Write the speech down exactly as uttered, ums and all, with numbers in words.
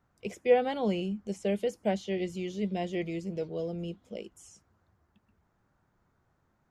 Experimentally, the surface pressure is usually measured using the Wilhelmy plates.